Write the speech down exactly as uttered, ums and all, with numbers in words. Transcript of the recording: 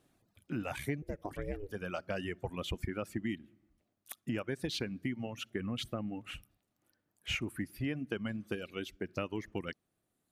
la gente corriente de la calle por la sociedad civil, y a veces sentimos que no estamos suficientemente respetados por aquí.